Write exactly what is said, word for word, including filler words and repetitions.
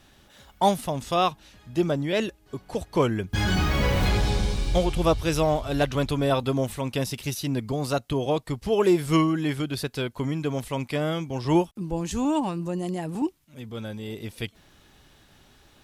En fanfare d'Emmanuel Courcol. On retrouve à présent l'adjointe au maire de Montflanquin, c'est Christine Gonzato-Roch pour les vœux, les vœux de cette commune de Montflanquin. Bonjour. Bonjour, bonne année à vous. Et bonne année, effectivement.